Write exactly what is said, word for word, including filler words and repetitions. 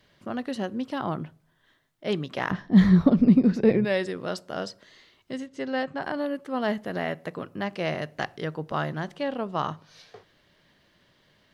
Mä aina kysyn, että mikä on? Ei mikään, on niinku se yleisin vastaus. Ja sitten silleen, että älä nyt valehtelee, että kun näkee, että joku painaa, että kerro vaan.